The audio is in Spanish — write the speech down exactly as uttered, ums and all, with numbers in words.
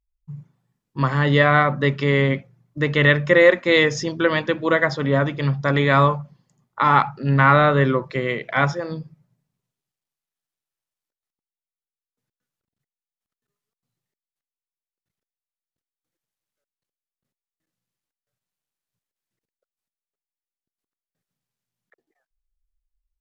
más allá de que de querer creer que es simplemente pura casualidad y que no está ligado a nada de lo que hacen.